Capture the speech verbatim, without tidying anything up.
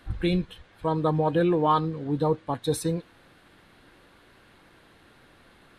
print from the Model one without purchasing